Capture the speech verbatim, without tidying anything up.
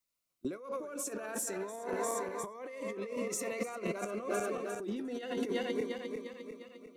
Léopold Sédar Senghor horejo leydi Sénégal gadano ko yimɓe yanke